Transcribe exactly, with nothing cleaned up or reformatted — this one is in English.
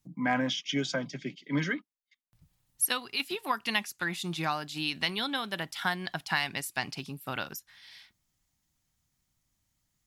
manage geoscientific imagery. So if you've worked in exploration geology, then you'll know that a ton of time is spent taking photos.